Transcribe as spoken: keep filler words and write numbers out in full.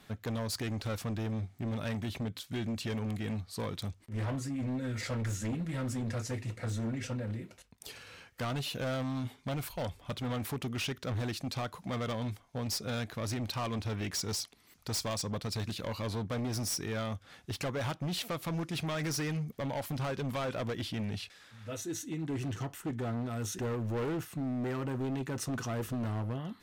Genau das Gegenteil von dem, wie man eigentlich mit wilden Tieren umgehen sollte. Wie haben Sie ihn äh, schon gesehen? Wie haben Sie ihn tatsächlich persönlich schon erlebt? Gar nicht. Ähm, meine Frau hatte mir mal ein Foto geschickt am helllichten Tag. Guck mal, wer da um uns äh, quasi im Tal unterwegs ist. Das war es aber tatsächlich auch. Also bei mir sind es eher, ich glaube, er hat mich vermutlich mal gesehen beim Aufenthalt im Wald, aber ich ihn nicht. Was ist Ihnen durch den Kopf gegangen, als der Wolf mehr oder weniger zum Greifen nah war?